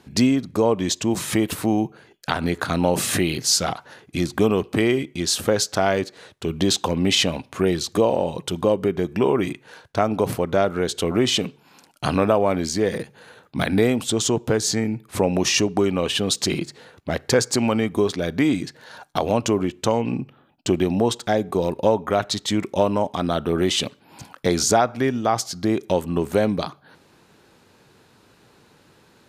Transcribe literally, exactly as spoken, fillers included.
Indeed, God is too faithful and he cannot fail, sir. He's going to pay his first tithe to this commission. Praise God. To God be the glory. Thank God for that restoration. Another one is here. My name is also person from Oshogbo in Osun State. My testimony goes like this. I want to return to the Most High God all gratitude, honor, and adoration. Exactly last day of November,